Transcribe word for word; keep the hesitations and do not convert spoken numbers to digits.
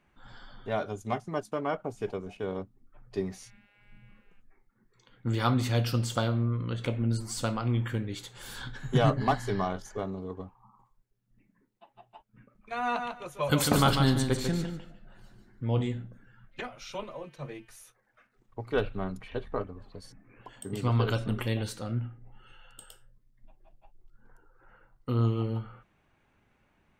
Ja, das ist maximal zweimal passiert, dass ich äh, Dings. Wir haben dich halt schon zwei, ich glaube mindestens zweimal angekündigt. Ja, maximal zweimal sogar. Na, das war Kommst du mal schnell ins Bettchen? Modi? Ja, schon unterwegs. Guck gleich mal im Chat gerade, was das. Ich mach mal gerade eine Playlist an. Äh.